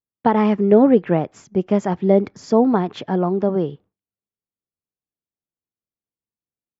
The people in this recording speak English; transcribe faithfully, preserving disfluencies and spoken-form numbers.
But I have no regrets because I've learned so much along the way.